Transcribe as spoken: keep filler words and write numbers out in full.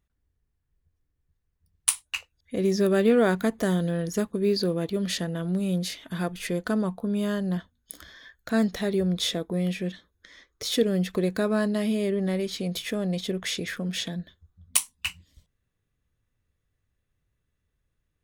Erizooba ry'orwakataano niriza kuba eizooba ry'omushana mwingi aha bicweka makumi ana kandi tihariyo mugisha gw'enjura. Tikirungi kureka abaana aheeru nari ekintu kyona ekirikushiisha omushana.